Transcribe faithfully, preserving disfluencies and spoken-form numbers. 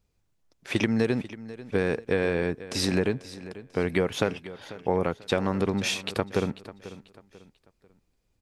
filmlerin ve e, dizilerin böyle görsel olarak canlandırılmış kitapların